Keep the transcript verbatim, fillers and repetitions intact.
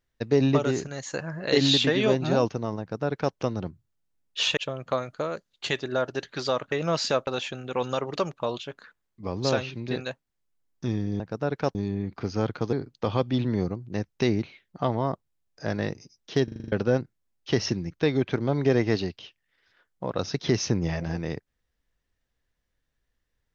E, belli bir Parası neyse. E, belli bir şey yok güvence mu? altına alana kadar katlanırım. Şey can kanka. Kedilerdir, kız arkayı nasıl arkadaşındır? Onlar burada mı kalacak? Vallahi Sen şimdi gittiğinde. e, ne kadar kat e, kız arkadaşı daha bilmiyorum. Net değil ama yani kedilerden kesinlikle götürmem gerekecek. Orası kesin yani hani